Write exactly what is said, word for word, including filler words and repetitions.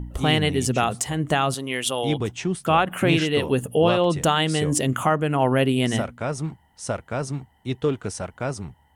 planet is about ten thousand years old. God created it with oil, diamonds, and carbon already in it. Сарказм, сарказм и только сарказм.